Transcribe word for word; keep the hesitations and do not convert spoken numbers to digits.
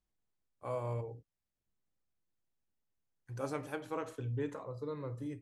اه. انت اصلا بتحب تتفرج في البيت على طول لما بتيجي